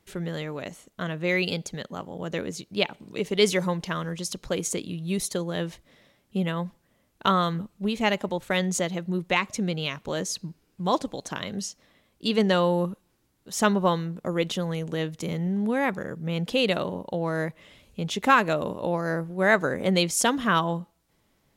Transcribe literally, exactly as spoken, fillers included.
familiar with on a very intimate level, whether it was, yeah, if it is your hometown or just a place that you used to live, you know. Um, we've had a couple friends that have moved back to Minneapolis multiple times, even though some of them originally lived in wherever, Mankato or in Chicago or wherever, and they've somehow